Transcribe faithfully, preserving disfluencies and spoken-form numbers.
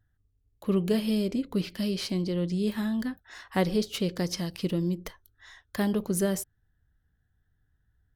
Kuruga aheeri kuhika ah'ishengyero ry'eihanga hariho ekicweka kya kiromita kandi okuza